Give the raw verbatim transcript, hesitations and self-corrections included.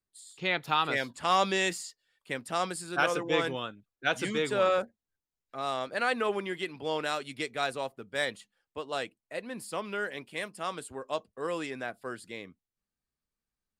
Cam Thomas. Cam Thomas. Cam Thomas is another one. That's a big one. one. That's Utah, a big one. Um, and I know when you're getting blown out, you get guys off the bench. But, like, Edmund Sumner and Cam Thomas were up early in that first game.